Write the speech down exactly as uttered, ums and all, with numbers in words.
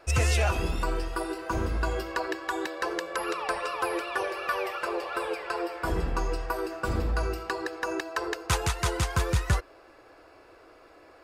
Catch up.